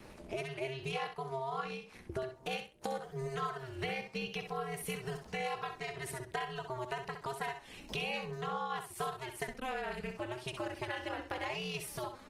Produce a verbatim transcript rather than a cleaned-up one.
El, el día como hoy, don Héctor Nordetti, ¿qué puedo decir de usted aparte de presentarlo como tantas cosas que no son del Centro Agroecológico Regional de Valparaíso,